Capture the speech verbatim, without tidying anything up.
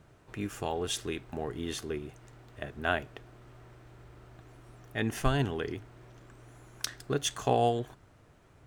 you fall asleep more easily at night. And finally, let's call